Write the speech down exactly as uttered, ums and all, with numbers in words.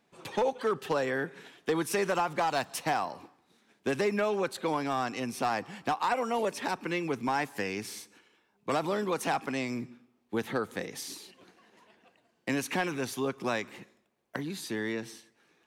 poker player, they would say that I've got a tell, that they know what's going on inside. Now, I don't know what's happening with my face, but I've learned what's happening with her face. And it's kind of this look like, are you serious?